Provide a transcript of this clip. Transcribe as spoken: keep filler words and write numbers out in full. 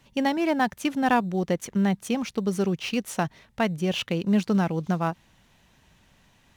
и намерен активно работать над тем, чтобы заручиться поддержкой международного